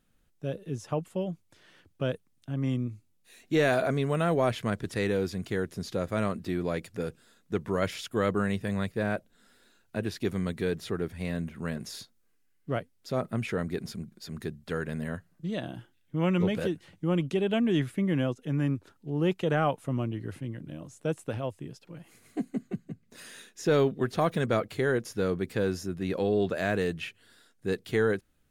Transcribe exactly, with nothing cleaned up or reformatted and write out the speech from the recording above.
that is helpful. But, I mean... Yeah, I mean, when I wash my potatoes and carrots and stuff, I don't do, like, the, the brush scrub or anything like that. I just give them a good sort of hand rinse. Right. So I'm sure I'm getting some, some good dirt in there. Yeah. You want to make bit. it, you want to get it under your fingernails and then lick it out from under your fingernails. That's the healthiest way. So we're talking about carrots, though, because of the old adage that carrots